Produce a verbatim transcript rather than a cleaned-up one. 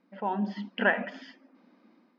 forms tracks.